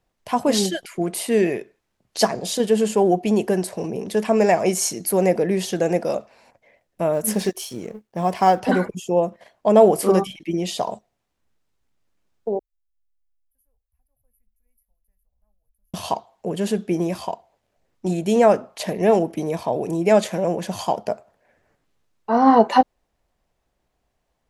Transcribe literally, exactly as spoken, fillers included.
他会试嗯图去展示，就是说我比你更聪明，就他们俩一起做那个律师的那个呃测试题，然后他他就会说，哦，那我错的嗯，题比你少，我就是比你好，你一定要承认我比你好，我你一定要承认我是好的。啊，他